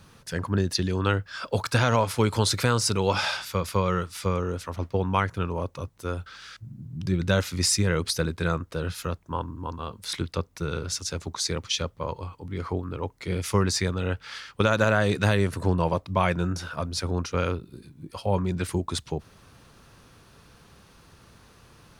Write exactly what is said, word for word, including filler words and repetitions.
en komma nio triljoner. Och det här har, får ju konsekvenser då för, för, för framförallt bondmarknaden då, att, att det är därför vi ser uppstället i räntor, för att man, man har slutat så att säga fokusera på att köpa obligationer, och förr eller senare, och det här, det här, är, det här är en funktion av att Biden-administration tror jag har mindre fokus på